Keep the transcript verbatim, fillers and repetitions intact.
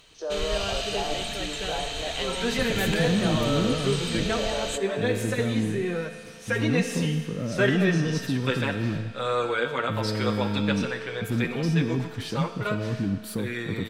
Deuxième Emmanuel, car euh, Emmanuel Saline et euh, Saline et Si. Saline et Si, si tu préfères. Euh, ouais, voilà, parce qu'avoir deux personnes avec le même prénom, c'est beaucoup plus simple. Et